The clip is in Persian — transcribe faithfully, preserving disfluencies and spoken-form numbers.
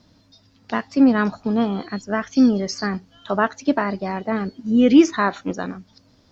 وقتی میرم خونه از وقتی میرسم تا وقتی که برگردم یه ریز حرف میزنم